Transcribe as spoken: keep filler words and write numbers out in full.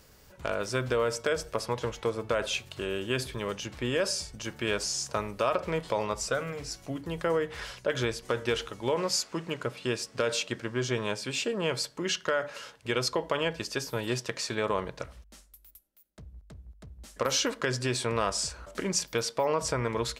зет ди эл эс тест, посмотрим, что за датчики. Есть у него джи пи эс, джи пи эс стандартный, полноценный, спутниковый. Также есть поддержка глонасс спутников, есть датчики приближения освещения, вспышка, гироскопа нет, естественно, есть акселерометр. Прошивка здесь у нас, в принципе, с полноценным русским